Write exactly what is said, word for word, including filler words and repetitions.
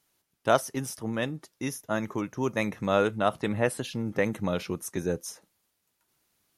Das Instrument ist ein Kulturdenkmal nach dem Hessischen Denkmalschutzgesetz.